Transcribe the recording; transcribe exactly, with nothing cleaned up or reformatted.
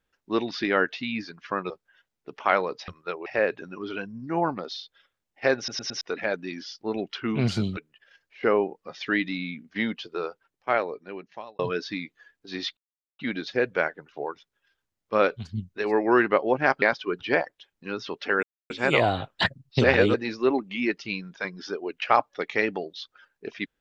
little C R Ts in front of the pilot's that would head, and there was an enormous headset that had these little tubes mm-hmm. that would show a three D view to the pilot, and they would follow as he as he skewed his head back and forth. But mm-hmm. they were worried about what happened. He has to eject. You know, this will tear his head yeah. off. So they had these little guillotine things that would chop the cables if he